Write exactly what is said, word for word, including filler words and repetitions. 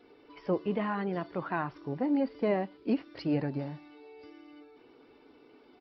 Jsou ideální na procházku ve městě i v přírodě.